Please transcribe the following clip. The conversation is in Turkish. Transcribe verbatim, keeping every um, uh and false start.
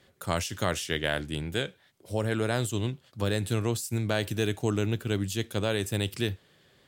karşı karşıya geldiğinde Jorge Lorenzo'nun Valentino Rossi'nin belki de rekorlarını kırabilecek kadar yetenekli